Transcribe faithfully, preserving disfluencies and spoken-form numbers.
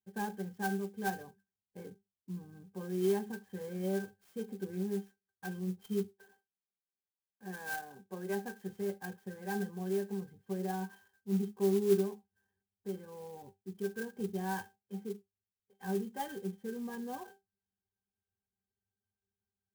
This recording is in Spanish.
estaba pensando, claro, eh, podrías acceder, si es que tuvieses algún chip, uh, podrías acceder, acceder a memoria como si fuera un disco duro, pero yo creo que ya ese, ahorita el, el ser humano